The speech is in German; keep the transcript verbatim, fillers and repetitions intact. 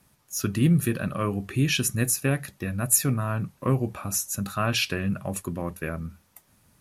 Zudem wird ein europäisches Netzwerk der nationalen Europass-Zentralstellen aufgebaut werden.